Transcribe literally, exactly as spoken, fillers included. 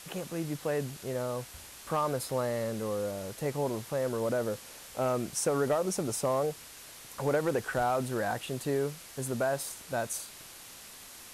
I can't believe you played, you know, Promised Land or uh, Take Hold of the Flame or whatever. Um, so regardless of the song, whatever the crowd's reaction to is the best, that's